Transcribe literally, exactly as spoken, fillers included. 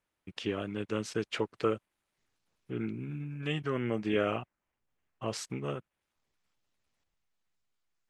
Ki ya nedense çok da hmm, neydi onun adı ya? Aslında